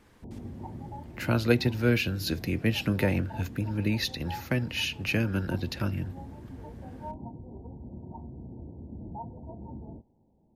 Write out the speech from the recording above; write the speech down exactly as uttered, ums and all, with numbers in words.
Translated versions of the original game have been released in French, German and Italian.